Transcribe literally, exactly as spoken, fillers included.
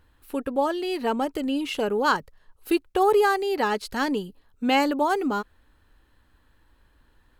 ફૂટબોલની રમતની શરૂઆત વિક્ટોરિયાની રાજધાની મેલબોર્નમાં